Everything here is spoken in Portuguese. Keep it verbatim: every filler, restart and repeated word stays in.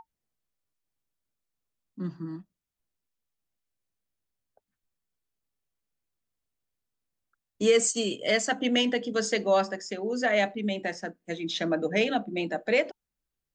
Uhum. E esse, essa pimenta que você gosta, que você usa, é a pimenta essa que a gente chama do reino, a pimenta preta?